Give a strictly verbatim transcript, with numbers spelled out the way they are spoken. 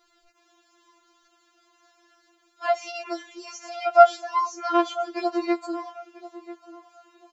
Афина, если я пошла, значит, я далеко.